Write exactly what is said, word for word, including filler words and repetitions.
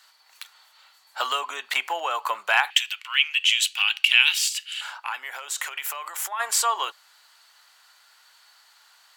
Hello, good people. Welcome back to the Bring the Juice podcast. I'm your host, Cody Felger, flying solo.